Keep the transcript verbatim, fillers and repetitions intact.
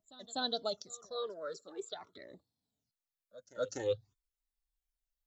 It sounded like his Clone Wars voice actor. Okay. Okay.